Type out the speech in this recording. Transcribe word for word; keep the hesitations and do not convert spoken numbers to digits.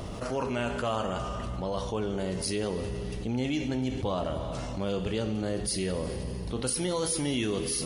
Порная кара, малохольное дело, и мне видно не пара, мое бренное тело. Кто-то смело смеется,